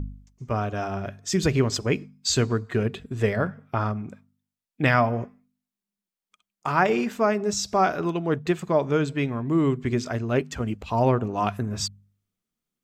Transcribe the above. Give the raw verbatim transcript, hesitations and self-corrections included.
but uh, it seems like he wants to wait, so we're good there. Um, now, I find this spot a little more difficult, those being removed, because I like Tony Pollard a lot in this